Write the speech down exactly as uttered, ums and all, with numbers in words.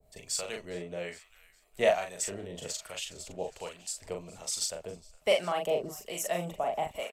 things. So I don't really know. Yeah, and it's a really interesting question as to what point the government has to step in. BitMyGate was, is owned by Epic,